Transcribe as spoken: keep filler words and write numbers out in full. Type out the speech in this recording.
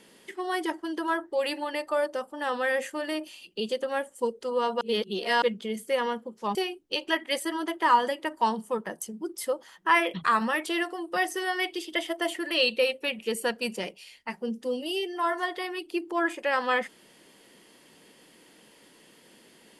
সময় যখন তোমার পড়ি মনে করো, তখন আমার আসলে এই যে তোমার ফতুয়া বা ড্রেসে আমার খুব কম- এগুলা ড্রেসের মধ্যে একটা আলাদা একটা কমফোর্ট আছে, বুঝছো? আর আমার যেরকম পার্সোনালিটি সেটার সাথে আসলে এই টাইপের ড্রেস আপই যায়। এখন তুমি নর্মাল টাইমে কি পরো সেটা আমার